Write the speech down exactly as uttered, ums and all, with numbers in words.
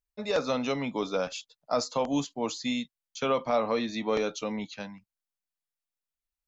چندی از آنجا میگذشت. از طاووس پرسید: چرا پرهای زیبایت را میکنی؟